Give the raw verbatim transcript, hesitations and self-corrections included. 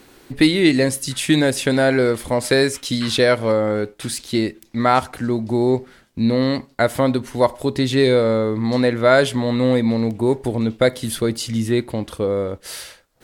Le P I est l'Institut national français qui gère euh, tout ce qui est marque, logo, nom, afin de pouvoir protéger euh, mon élevage, mon nom et mon logo pour ne pas qu'ils soient utilisés contre, euh,